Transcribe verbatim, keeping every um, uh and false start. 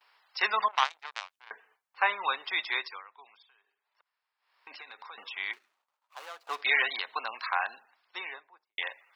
前总统马英九表示，蔡英文拒绝九二共识，今天的困局，还要求别人也不能谈，令人不解。